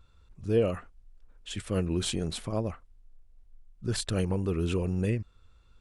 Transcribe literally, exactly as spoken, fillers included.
There, she found Lucien's father, this time under his own name.